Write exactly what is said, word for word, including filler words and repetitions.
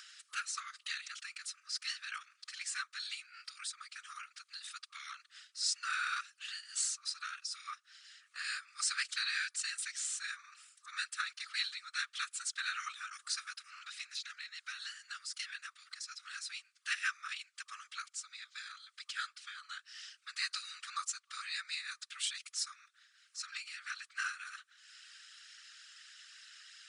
saker helt enkelt som hon skriver om. Till exempel lindor som man kan ha runt ett nyfött barn, snö, ris och sådär. Så, eh, och så vecklar det ut sig en slags eh, om en tankeskildring, och där platsen spelar roll här också, för att hon befinner sig nämligen i Berlin när hon skriver den här boken, så att hon är alltså inte hemma, inte på någon plats som är väl bekant för henne. Men det är då hon på något sätt börjar med ett projekt som, som ligger väldigt nära